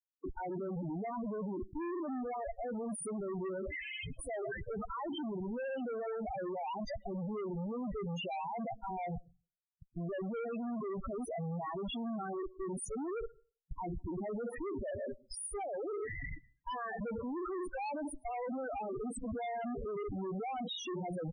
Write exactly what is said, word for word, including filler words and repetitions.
I'm going to navigate it even more every single year. So if I can learn to learn a lot and do a really good job of regulating the glucose and managing my insulin, I think I will feel better. So, uh, the glucose goddess follow her on Instagram. If you watch, she has a